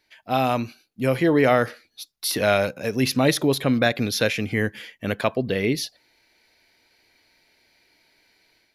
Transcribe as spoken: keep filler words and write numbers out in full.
Um, you know, here we are, uh, at least my school is coming back into session here in a couple days.